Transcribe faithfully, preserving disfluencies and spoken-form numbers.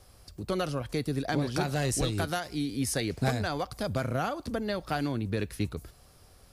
وتنرجعوا لحكايه هذه الامن والقضاء يسيب والقضاء يسيب قلنا وقتها برا وتبناو قانون يبارك فيكم